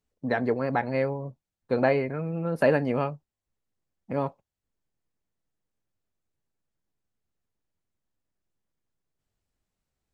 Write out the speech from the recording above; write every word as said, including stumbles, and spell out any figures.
lạm dụng hay bằng heo gần đây nó, nó xảy ra nhiều hơn, hiểu không?